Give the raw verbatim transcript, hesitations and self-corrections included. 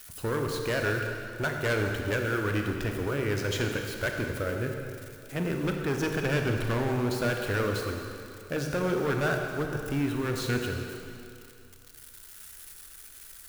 The floor was scattered, not gathered together, ready to take away as I should have expected to find it, and it looked as if it had been thrown aside carelessly, as though it were not what the thieves were in search of.